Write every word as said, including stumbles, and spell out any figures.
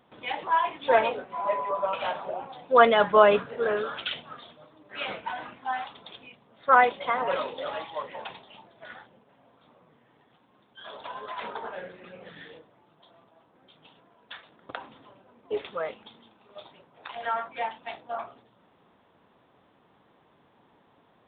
Try. Wanna avoid flu? Try carrot. It worked.